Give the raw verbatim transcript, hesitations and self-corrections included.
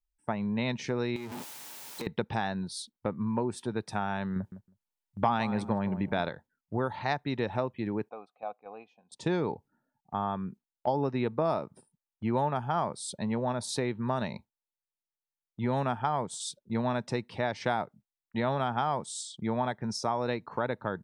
financially, it depends, but most of the time, buying is going to be better. We're happy to help you with those calculations too. Um, all of the above. You own a house and you want to save money. You own a house, you want to take cash out. You own a house, you want to consolidate credit card